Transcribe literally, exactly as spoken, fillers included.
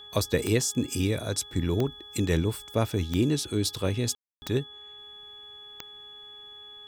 aus der ersten Ehe als Pilot in der Luftwaffe jenes Österreichers,